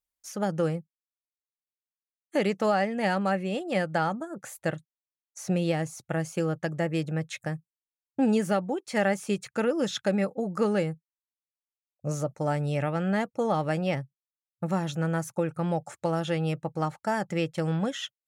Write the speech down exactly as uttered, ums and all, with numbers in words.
с водой. «Ритуальное омовение, да, Бакстер?» — смеясь спросила тогда ведьмочка. «Не забудь оросить крылышками углы». «Запланированное плавание», — важно, насколько мог в положении поплавка, ответил мышь